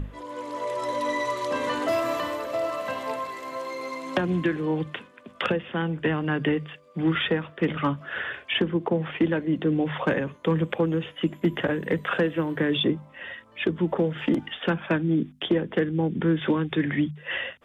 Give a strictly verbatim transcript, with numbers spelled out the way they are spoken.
Dame de Lourdes, très sainte Bernadette, vous, chers pèlerins, je vous confie la vie de mon frère, dont le pronostic vital est très engagé. Je vous confie sa famille qui a tellement besoin de lui.